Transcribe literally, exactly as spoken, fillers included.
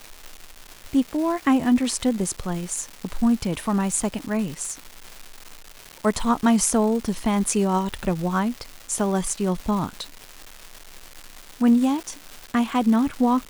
Before I understood this place, appointed for my second race, or taught my soul to fancy aught but a white, celestial thought, when yet I had not walked